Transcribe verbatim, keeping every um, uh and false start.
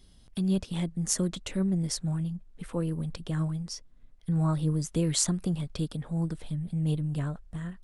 And yet he had been so determined this morning, before he went to Gawaine's, and while he was there something had taken hold of him and made him gallop back.